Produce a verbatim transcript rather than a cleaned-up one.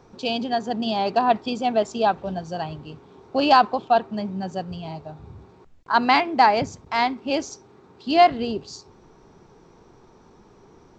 Change नज़र नहीं आएगा, हर चीज़ें वैसी ही आपको नज़र आएंगी, कोई आपको फ़र्क नज़र नहीं आएगा। A man dies and his hair reefs,